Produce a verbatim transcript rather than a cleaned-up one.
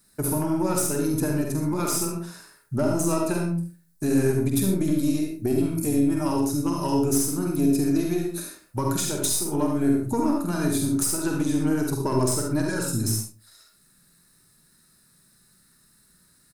telefonum varsa, internetim varsa ben zaten e, bütün bilgiyi benim elimin altında algısının getirdiği bir bakış açısı olabilir. Bu konu hakkında ne için kısaca bir cümleyle toparlasak ne dersiniz?